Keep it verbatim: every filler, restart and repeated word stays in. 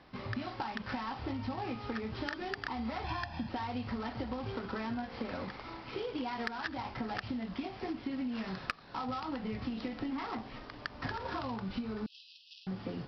You'll find crafts and toys for your children and Red Hat Society collectibles for Grandma, too. See the Adirondack collection of gifts and souvenirs, along with their t-shirts and hats. Come home to your pharmacy.